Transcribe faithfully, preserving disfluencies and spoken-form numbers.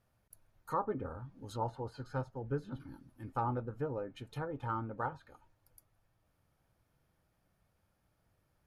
Carpenter was also a successful businessman and founded the village of Terrytown, Nebraska.